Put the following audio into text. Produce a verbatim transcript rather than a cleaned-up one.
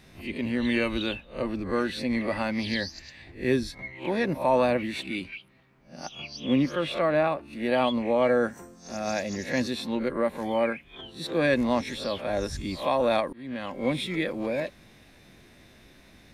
if you can hear me over the over the birds singing behind me here, is go ahead and fall out of your ski. Uh, when you first start out, you get out in the water uh, and you're transitioning a little bit rougher water, just go ahead and launch yourself out of the ski, fall out, remount. Once you get wet,